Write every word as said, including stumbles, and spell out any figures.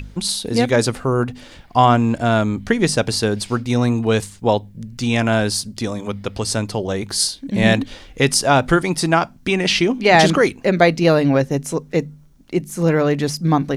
As yep. you guys have heard on um, previous episodes, we're dealing with, well, Deanna is dealing with the placental lakes, mm-hmm. and it's uh, proving to not be an issue, yeah, which is great. And by dealing with, it's it it's literally just monthly